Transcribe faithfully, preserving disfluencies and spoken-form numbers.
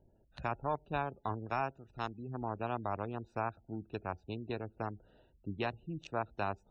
خطاب کرد. آنقدر تنبیه مادرم برایم سخت بود که تصمیم گرفتم دیگر هیچ وقت دست